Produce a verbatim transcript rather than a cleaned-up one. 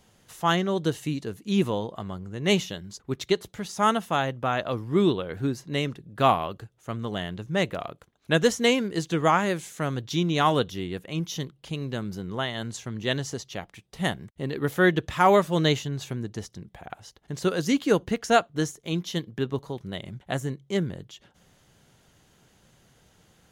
final defeat of evil among the nations, which gets personified by a ruler who's named Gog from the land of Magog. Now, this name is derived from a genealogy of ancient kingdoms and lands from Genesis chapter ten, and it referred to powerful nations from the distant past. And so Ezekiel picks up this ancient biblical name as an image